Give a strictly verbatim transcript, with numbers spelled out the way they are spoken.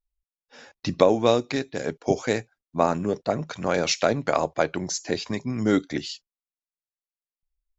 Die Bauwerke der Epoche waren nur dank neuer Steinbearbeitungstechniken möglich.